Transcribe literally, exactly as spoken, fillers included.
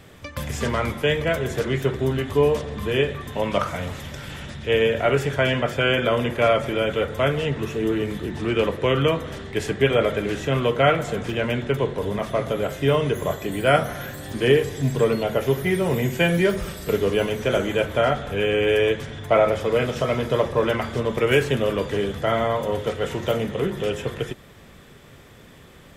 Que se mantenga el servicio público de Onda Jaén. Eh, a ver si Jaén va a ser la única ciudad de toda España, incluso incluidos los pueblos, que se pierda la televisión local sencillamente pues, por una falta de acción, de proactividad, de un problema que ha surgido, un incendio, pero que obviamente la vida está eh, para resolver no solamente los problemas que uno prevé, sino lo que, está, o que resultan imprevistos. Eso es